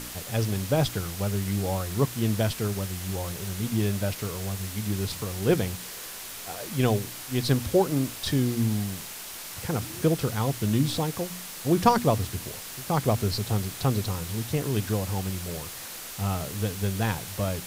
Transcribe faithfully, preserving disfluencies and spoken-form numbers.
As an investor, whether you are a rookie investor, whether you are an intermediate investor, or whether you do this for a living, uh, you know, it's important to kind of filter out the news cycle. And we've talked about this before. We've talked about this a tons of, tons of times. We can't really drill it home anymore uh, th- than that. But